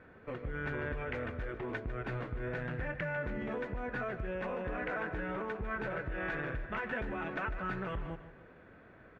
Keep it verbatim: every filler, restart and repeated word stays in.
Má jẹ́ kó àbá kan náà mú.